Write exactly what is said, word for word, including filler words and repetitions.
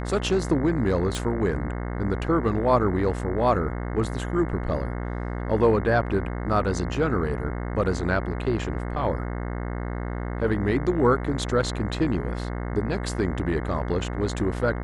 such as the windmill is for wind, and the turbine water wheel for water, was the screw propeller, although adapted not as a generator, but as an application of power. Having made the work and stress continuous, the next thing to be accomplished was to effect